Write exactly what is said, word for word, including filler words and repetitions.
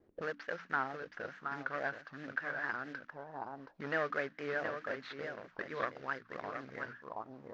Calypso smiled, Calypso smiled, and caressed him with her hand. You know a great deal, you know a great deal, but you are quite wrong here.